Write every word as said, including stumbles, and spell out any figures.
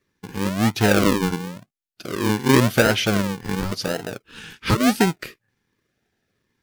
in retail, and in fashion, and outside of it. How do you think